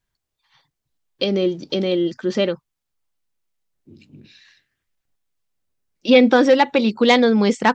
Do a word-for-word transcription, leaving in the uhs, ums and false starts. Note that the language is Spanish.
en el, en el crucero. Y entonces la película nos muestra